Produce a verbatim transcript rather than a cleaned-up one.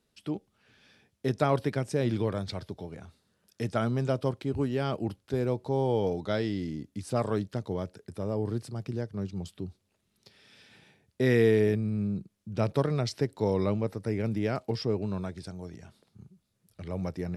eta hortikatzea hilgoran sartuko gea. Eta hemen datorkigu ja urteroko gai izarroitako bat, eta da urritz makilak noiz moztu. En, datorren asteko laun bat eta igandia oso egun onak izango dira. Laun batian